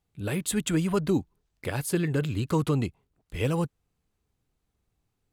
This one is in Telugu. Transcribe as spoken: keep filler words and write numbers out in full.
Light switch వెయ్యవద్దు. Gas cylinder leak అవుతోంది, పేలవ